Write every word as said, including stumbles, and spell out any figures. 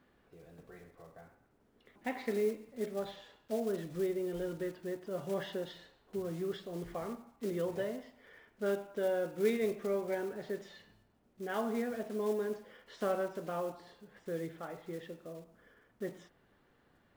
in the breeding program? Actually, it was always breeding a little bit with uh, horses who are used on the farm in the old days. But the breeding program, as it's now here at the moment, started about thirty-five years ago with